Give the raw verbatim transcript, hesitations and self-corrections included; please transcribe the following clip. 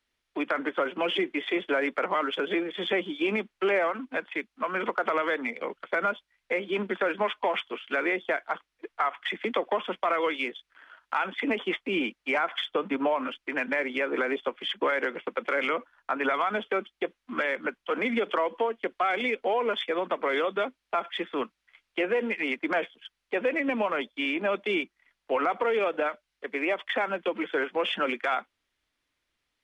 που ήταν πληθωρισμός ζήτησης, δηλαδή υπερβάλλουσα ζήτησης, έχει γίνει πλέον, έτσι, νομίζω το καταλαβαίνει ο καθένας, έχει γίνει πληθωρισμός κόστους, δηλαδή έχει αυξηθεί το κόστος παραγωγής. Αν συνεχιστεί η αύξηση των τιμών στην ενέργεια, δηλαδή στο φυσικό αέριο και στο πετρέλαιο, αντιλαμβάνεστε ότι και με, με τον ίδιο τρόπο και πάλι όλα σχεδόν τα προϊόντα θα αυξηθούν. Και δεν είναι οι τιμές τους. Και δεν είναι μόνο εκεί, είναι ότι πολλά προϊόντα, επειδή αυξάνεται ο πληθωρισμός συνολικά,